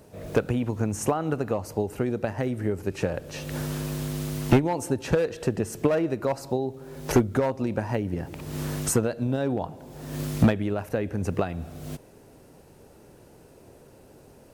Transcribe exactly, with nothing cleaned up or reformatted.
that people can slander the gospel through the behaviour of the church. He wants the church to display the gospel through godly behaviour, so that no one may be left open to blame.